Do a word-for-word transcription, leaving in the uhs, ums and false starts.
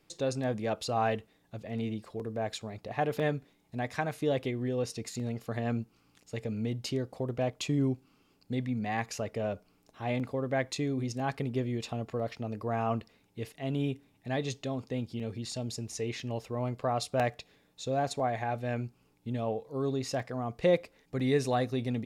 doesn't have the upside of any of the quarterbacks ranked ahead of him. And I kind of feel like a realistic ceiling for him, it's like a mid-tier quarterback two, maybe max like a high-end quarterback two. He's not going to give you a ton of production on the ground, if any. And I just don't think, you know, he's some sensational throwing prospect. So that's why I have him, you know, early second round pick, but he is likely going to